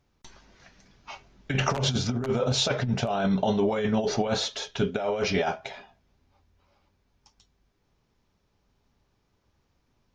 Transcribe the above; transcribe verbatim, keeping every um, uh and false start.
It crosses the river a second time on the way northwest to Dowagiac.